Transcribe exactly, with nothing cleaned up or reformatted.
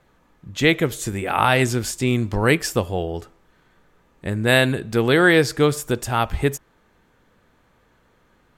Jacobs, to the eyes of Steen, breaks the hold. And then Delirious goes to the top, hits